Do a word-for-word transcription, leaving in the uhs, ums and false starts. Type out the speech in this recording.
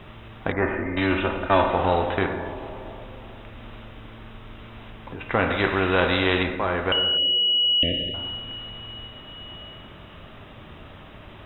I guess you use alcohol too. Just trying to get rid of that E eighty-five.